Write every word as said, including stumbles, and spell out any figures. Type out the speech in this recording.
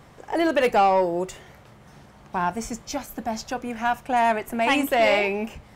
A little bit of gold. Wow, this is just the best job you have, Claire. It's amazing. Thank you.